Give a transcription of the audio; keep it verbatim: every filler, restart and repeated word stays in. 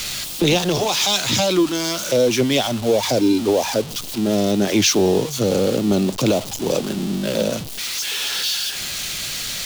يعني هو حالنا جميعا هو حال واحد، ما نعيشه من قلق ومن